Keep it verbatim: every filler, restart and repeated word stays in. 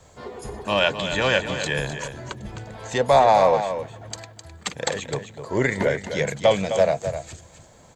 No jak idzie, o jak idzie. Zjebałeś. Weź go, kurwa, pierdolne zaraz.